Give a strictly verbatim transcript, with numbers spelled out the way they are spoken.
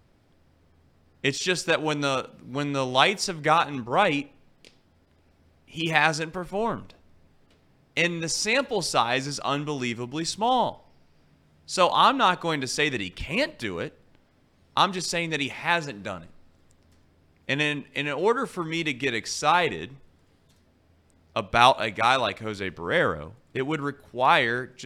It's just that when the when the lights have gotten bright, he hasn't performed. And the sample size is unbelievably small. So I'm not going to say that he can't do it. I'm just saying that he hasn't done it. And in, in order for me to get excited about a guy like Jose Barrero, it would require